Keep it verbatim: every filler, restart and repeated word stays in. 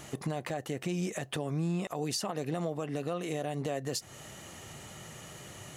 وتنا کاتێکەی ئەتۆمی ئەوەی ساڵێک لەمەوبەر لەگەڵ ئێراندا دەست